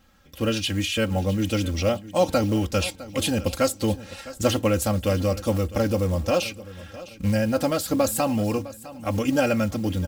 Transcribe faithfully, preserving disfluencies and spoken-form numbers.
które rzeczywiście mogą być dość duże. O oknach był też odcinek podcastu. Zawsze polecamy tutaj dodatkowy, frajdowy montaż. Natomiast chyba sam mur albo inne elementy budynku